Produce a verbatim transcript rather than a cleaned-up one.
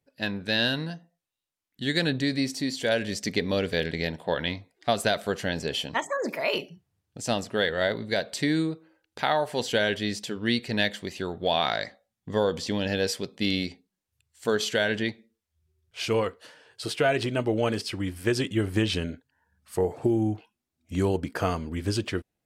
And then you're going to do these two strategies to get motivated again, Courtney. How's that for a transition? That sounds great. That sounds great, right? We've got two powerful strategies to reconnect with your why. Verbs, you want to hit us with the first strategy? Sure. So strategy number one is to revisit your vision for who you'll become. Revisit your